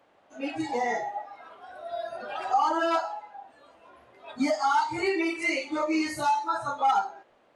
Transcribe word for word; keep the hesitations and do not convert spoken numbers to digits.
meeting है और ये आखिरी मीटिंग, क्योंकि ये सातवां संवाद